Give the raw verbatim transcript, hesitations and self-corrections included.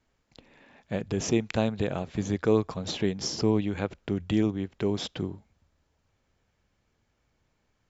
At the same time there are physical constraints, so you have to deal with those too.